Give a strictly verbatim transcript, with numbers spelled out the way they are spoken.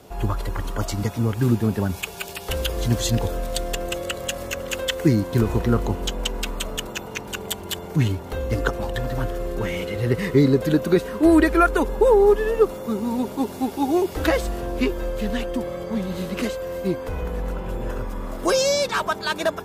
Coba kita pancing-pancing jati luar dulu teman-teman. Sini ke sini kok. Wih, kilor-kilor. Wih, lengkap mau teman-teman. Wih, deh, deh, eh, lihat tuh, lihat tuh guys. Uh, dia keluar tuh. Uh, deh, deh, deh. Uh, uh, uh, uh, uh, guys, eh, dia naik tuh. Wih, deh, deh, guys. Eh, wih, dapat lagi, dapat.